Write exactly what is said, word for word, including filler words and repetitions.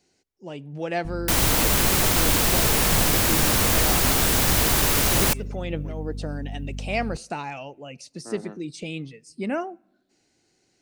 like whatever. It's the point of no return, and the camera style like specifically mm-hmm. changes. You know.